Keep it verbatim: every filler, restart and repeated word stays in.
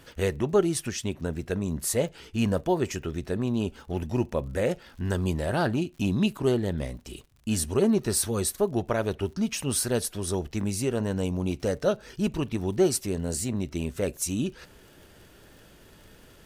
е добър източник на витамин С и на повечето витамини от група Б, на минерали и микроелементи. Изброените свойства го правят отлично средство за оптимизиране на имунитета и противодействие на зимните инфекции,